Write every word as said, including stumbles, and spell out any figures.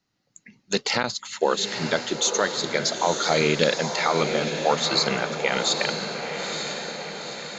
The task force conducted strikes against Al-Qaeda and Taliban forces in Afghanistan.